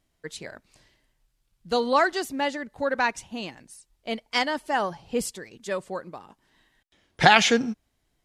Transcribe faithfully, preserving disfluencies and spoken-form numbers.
here. The largest measured quarterback's hands in N F L history, Joe Fortenbaugh. Passion,